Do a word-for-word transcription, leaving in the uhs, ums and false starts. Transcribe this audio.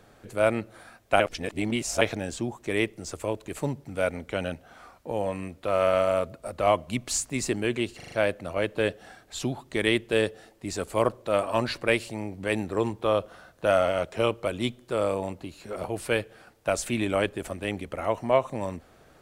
werden, dadurch die missreichenden Suchgeräten sofort gefunden werden können. Und äh, da gibt es diese Möglichkeiten heute, Suchgeräte, die sofort äh, ansprechen, wenn drunter der Körper liegt. Äh, und ich hoffe, dass viele Leute von dem Gebrauch machen. Und